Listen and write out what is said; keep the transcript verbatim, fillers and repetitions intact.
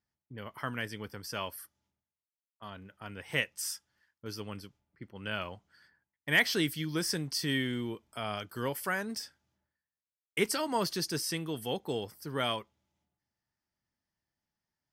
you know, harmonizing with himself on on the hits. Those are the ones that people know. And actually, if you listen to uh, Girlfriend, it's almost just a single vocal throughout